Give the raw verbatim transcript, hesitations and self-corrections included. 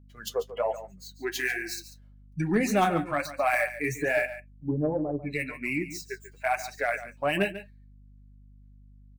to express the Dolphins, which is the reason I'm impressed by it is that we know what Mike McDaniel needs. It's the fastest guy on the planet.